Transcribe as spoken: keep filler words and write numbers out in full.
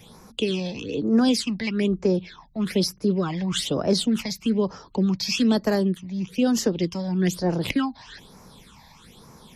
que no es simplemente un festivo al uso, es un festivo con muchísima tradición, sobre todo en nuestra región,